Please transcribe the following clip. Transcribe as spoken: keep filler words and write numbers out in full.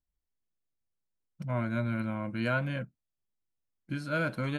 Aynen öyle abi. Yani biz evet öyle